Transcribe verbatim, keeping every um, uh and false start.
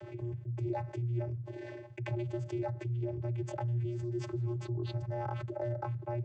deaktivieren. Kann ich das deaktivieren? Da gibt es eine riesen Diskussion zu. Ich habe mir acht, äh, acht